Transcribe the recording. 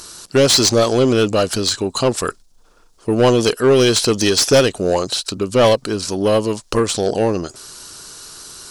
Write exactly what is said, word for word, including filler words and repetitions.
Dress is not limited by physical comfort, for one of the earliest of the aesthetic wants to develop is the love of personal ornament.